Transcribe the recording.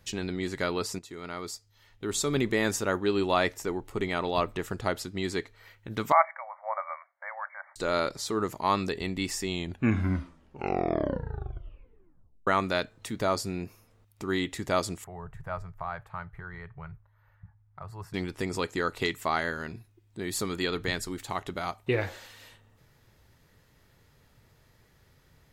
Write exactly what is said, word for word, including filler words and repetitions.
in the music I listened to, and I was there were so many bands that I really liked that were putting out a lot of different types of music, and Devotchka was one of them. They were just uh, sort of on the indie scene mm-hmm. around that two thousand three, two thousand four, two thousand five time period when I was listening to things like the Arcade Fire and maybe some of the other bands that we've talked about. Yeah.